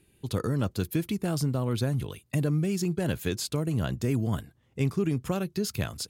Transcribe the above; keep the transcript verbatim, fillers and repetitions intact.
To earn up to fifty thousand dollars annually and amazing benefits starting on day one, including product discounts